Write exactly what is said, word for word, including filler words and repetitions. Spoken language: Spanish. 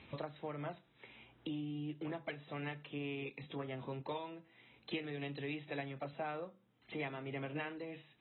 otras formas. Y una persona que estuvo allá en Hong Kong, quien me dio una entrevista el año pasado, se llama Miriam Hernández,